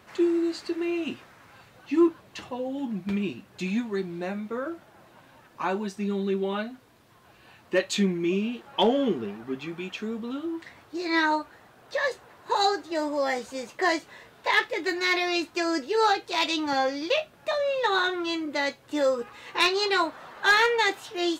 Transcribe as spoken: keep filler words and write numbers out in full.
do this to me? You told me. Do you remember? I was the only one. That to me only would you be true blue? You know, just hold your horses, because fact of the matter is, dude, you're getting a little long in the tooth. And you know, I'm not space